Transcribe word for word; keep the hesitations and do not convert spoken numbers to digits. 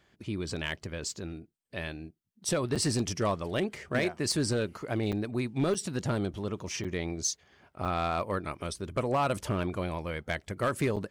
he was an activist, and and so this isn't to draw the link, right? Yeah. This was a, I mean, we most of the time in political shootings, uh, or not most of the, but a lot of time going all the way back to Garfield,